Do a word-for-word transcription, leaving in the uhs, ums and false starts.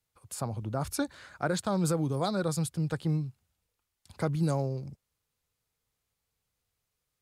od samochododawcy, a resztę mamy zabudowane razem z tym takim kabiną